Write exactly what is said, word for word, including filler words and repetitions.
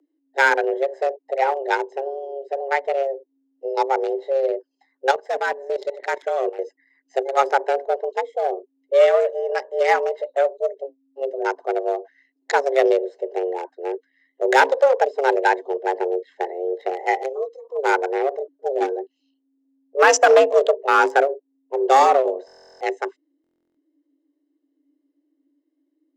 Cara, no dia que você criar um gato, você não, você não vai querer novamente. Não que você vá desistir de cachorro, mas você vai gostar tanto quanto um cachorro. Eu, e, na- e realmente eu curto muito gato quando eu vou em casa de amigos que tem gato, né? O gato tem uma personalidade completamente diferente, é, é é outra pegada, né? Outra pegada. Mas também curto pássaro, adoro essa